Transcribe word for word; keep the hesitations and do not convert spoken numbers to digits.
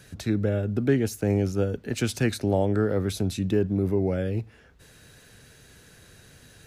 too bad. The biggest thing is that it just takes longer ever since you did move away.